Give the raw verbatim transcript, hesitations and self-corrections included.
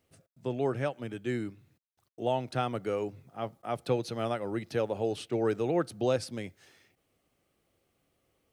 the Lord helped me to do a long time ago. I've, I've told somebody, I'm not going to retell the whole story. The Lord's blessed me